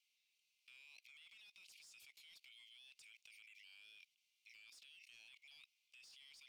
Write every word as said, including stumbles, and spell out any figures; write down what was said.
Uh, maybe not that specific course, but we will attempt the hundred mile milestone. Yeah. Like not this year, so